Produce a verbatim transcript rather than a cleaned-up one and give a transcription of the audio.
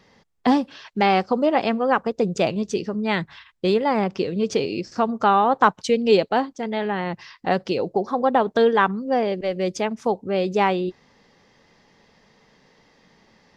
Ê, mà không biết là em có gặp cái tình trạng như chị không nha. Ý là kiểu như chị không có tập chuyên nghiệp á, cho nên là ờ, kiểu cũng không có đầu tư lắm về về về trang phục, về giày